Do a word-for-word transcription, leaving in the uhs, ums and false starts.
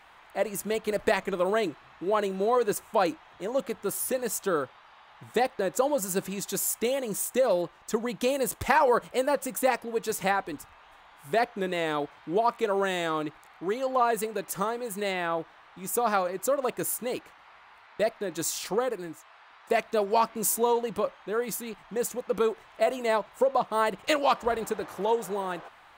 Eddie's making it back into the ring, wanting more of this fight. And look at the sinister Vecna. It's almost as if he's just standing still to regain his power, and that's exactly what just happened. Vecna now walking around, realizing the time is now. You saw how it's sort of like a snake. Vecna just shredded, and Vecna walking slowly, but there you see, missed with the boot. Eddie now from behind and walked right into the clothesline.